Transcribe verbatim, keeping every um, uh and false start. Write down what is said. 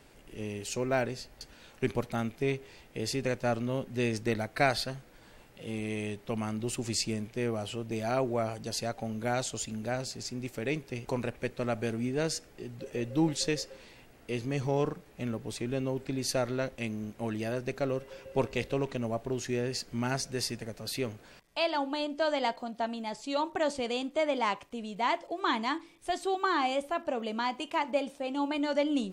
eh, solares. Lo importante es hidratarnos desde la casa, eh, tomando suficientes vasos de agua, ya sea con gas o sin gas, es indiferente. Con respecto a las bebidas eh, dulces, es mejor en lo posible no utilizarla en oleadas de calor, porque esto lo que nos va a producir es más deshidratación. El aumento de la contaminación procedente de la actividad humana se suma a esta problemática del fenómeno del Niño.